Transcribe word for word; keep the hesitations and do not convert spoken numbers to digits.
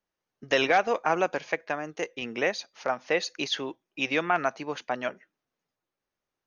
Delgado habla perfectamente inglés, francés y su idioma nativo español.